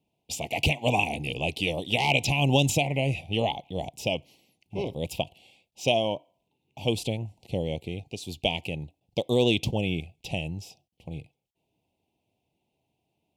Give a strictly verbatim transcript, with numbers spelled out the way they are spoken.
It's like, I can't rely on you. Like, you're you're out of town one Saturday, you're out, you're out. So whatever, hmm. it's fine. So hosting karaoke. This was back in the early twenty tens, twenty